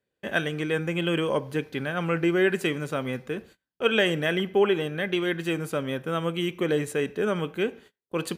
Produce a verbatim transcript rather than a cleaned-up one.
അല്ലെങ്കിൽ എന്തെങ്കിലും ഒരു ഒബ്ജക്റ്റിനെ നമ്മൾ ഡിവൈഡ് ചെയ്യുന്ന സമയത്ത് ഒരു ലൈനെ അല്ലെങ്കിൽ പോളി ലൈനിനെ ഡിവൈഡ് ചെയ്യുന്ന സമയത്ത് നമുക്ക് ഈക്വലൈസ് ആയിട്ട് നമുക്ക് കുറച്ച്